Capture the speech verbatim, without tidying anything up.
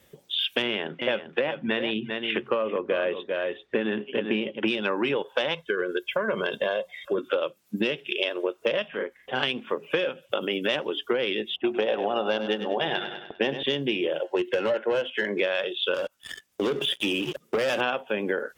span have that many, many Chicago guys guys been, in, been being, being a real factor in the tournament uh, with uh, Nick and with Patrick tying for fifth. I mean, that was great. It's too bad one of them didn't win. Vince India with the Northwestern guys, uh, Lipsky, Brad Hopfinger,